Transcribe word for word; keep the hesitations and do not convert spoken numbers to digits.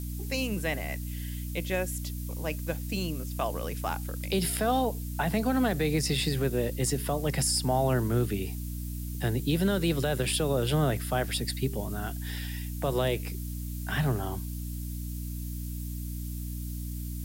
things in it. It just, like, the themes felt really flat for me. It felt, I think one of my biggest issues with it is it felt like a smaller movie. And even though The Evil Dead, there's still, there's only like five or six people in that. But, like, I don't know.